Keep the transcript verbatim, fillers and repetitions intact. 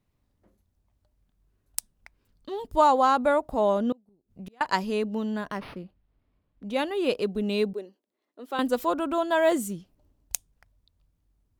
Mpo a wɔabere no gu dua ahabun no ase. Dua no yɛ ebunebun. Mfantefo dodow nara zi.